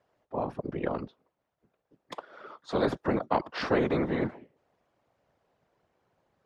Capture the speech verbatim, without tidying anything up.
above and beyond. So let's bring up trading view.